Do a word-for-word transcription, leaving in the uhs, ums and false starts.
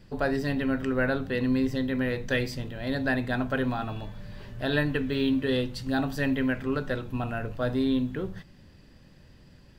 పది సెంటీమీటర్ల వెడల్పు, ఎనిమిది సెంటీమీటర్ ఎత్తు, ఐదు సెంటీమీటర్ అయినా దాని ఘనపరిమాణము L into B into H ఘన సెంటీమీటర్లో తెలుపమన్నాడు. పది ఇంటూ